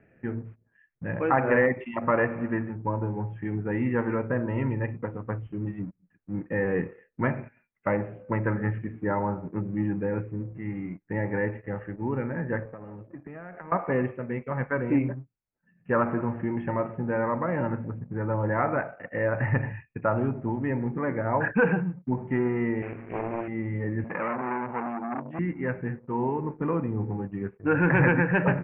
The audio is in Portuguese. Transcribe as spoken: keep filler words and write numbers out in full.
filme. Né? A é. Gretchen aparece de vez em quando em alguns filmes aí, já virou até meme, né? Que o pessoal faz filme de... É, como é? Faz com a inteligência artificial uns, uns vídeos dela, assim, que tem a Gretchen, que é uma figura, né? Já que falamos. E tem a Carla Perez também, que é uma referência. Sim. Que ela fez um filme chamado Cinderela Baiana. Se você quiser dar uma olhada, é, está no YouTube, é muito legal, porque ela no Hollywood e acertou no Pelourinho, como eu digo assim.